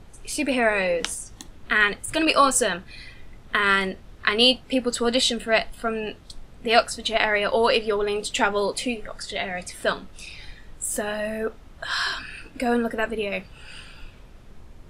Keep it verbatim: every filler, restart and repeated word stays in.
superheroes, and it's going to be awesome, and I need people to audition for it from the Oxfordshire area, or if you're willing to travel to the Oxfordshire area to film. So um, go and look at that video.